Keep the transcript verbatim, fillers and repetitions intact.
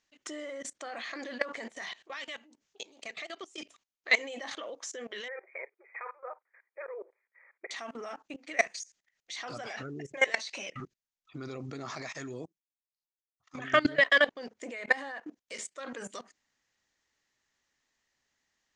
جِبت ستارة الحمد لله وكان سهل وعجبني، يعني كان حاجة بسيطة، مع إني داخلة أقسم بالله مش حافظة الrules مش حافظة الgraphs مش حافظة طب الأ حلو، أسماء الأشكال. م احمدي ربنا حاجة حلوة أهو. ما الحمد الحمد لله. لله أنا كنت جايباها star بالضبط.